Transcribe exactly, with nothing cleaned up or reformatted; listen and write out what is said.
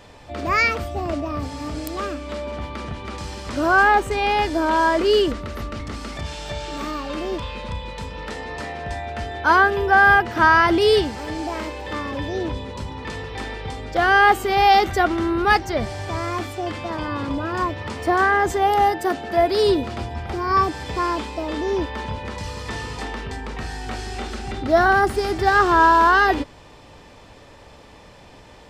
डा से डगला, घ से घड़ी, घड़ी, अंग खाली, अंग खाली, च से चम्मच, च से चम्मच, छ से छतरी, छ छतरी, ज से जहाज,